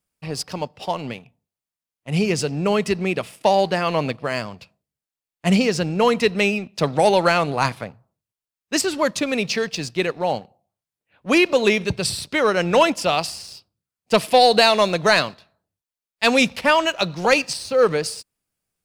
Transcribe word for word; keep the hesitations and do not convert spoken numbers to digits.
has come upon me, and he has anointed me to fall down on the ground, and he has anointed me to roll around laughing. This is where too many churches get it wrong. We believe that the Spirit anoints us to fall down on the ground, and we count it a great service